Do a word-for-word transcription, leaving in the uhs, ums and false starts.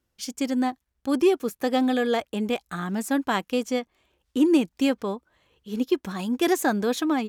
ക്ഷിച്ചിരുന്ന പുതിയ പുസ്തകങ്ങളുള്ള എൻറെ Amazon package ഇന്ന് എത്തിയപ്പോ എനിക്ക് ഭയങ്കര സന്തോഷമായി.